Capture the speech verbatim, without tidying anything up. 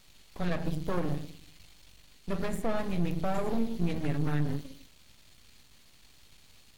con la pistola. No pensaba ni en mi padre ni en mi hermana.